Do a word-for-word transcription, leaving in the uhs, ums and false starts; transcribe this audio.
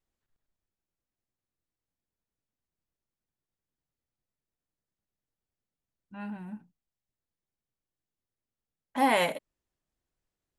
Uhum. É,